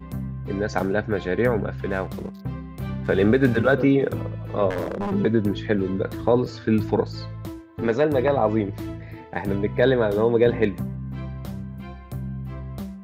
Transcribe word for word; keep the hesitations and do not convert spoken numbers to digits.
الناس عاملاها في مشاريع ومقفلاها وخلاص. فالإمبيدد دلوقتي اه الإمبيدد مش حلو دلوقتي خالص في الفرص، مازال مجال عظيم، احنا بنتكلم عن ان هو مجال حلو.